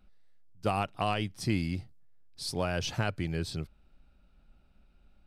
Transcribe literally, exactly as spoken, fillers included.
dot it slash happiness. And